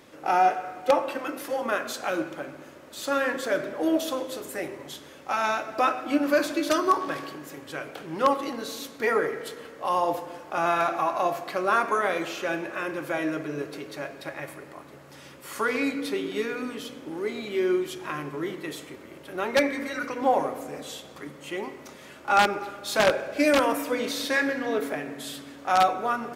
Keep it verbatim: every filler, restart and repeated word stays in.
Uh, document formats open, science open, all sorts of things. Uh, but universities are not making things open, not in the spirit of, uh, of collaboration and availability to, to everybody. Free to use, reuse and redistribute. And I'm going to give you a little more of this preaching. Um, so here are three seminal events. Uh, one